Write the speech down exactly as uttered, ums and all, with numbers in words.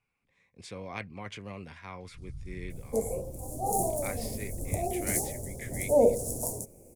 And so I'd march around the house with it. Um, I sit and try to recreate these